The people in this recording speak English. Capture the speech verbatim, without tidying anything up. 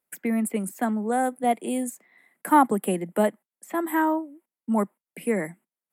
experiencing some love that is complicated, but somehow more pure.